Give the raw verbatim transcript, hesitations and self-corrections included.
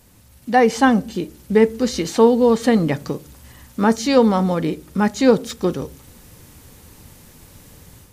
だいさんき別府市総合戦略、町を守り町をつくる。